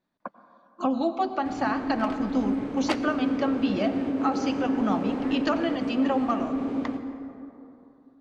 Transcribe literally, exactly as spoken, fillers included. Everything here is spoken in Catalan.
Algú pot pensar que en el futur possiblement canvia el cicle econòmic i tornen a tindre un valor.